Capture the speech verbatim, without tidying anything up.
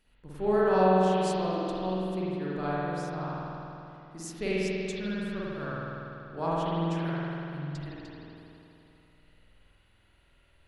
Before it all, she saw the tall figure by her side, his face turned from her, watching the track intently.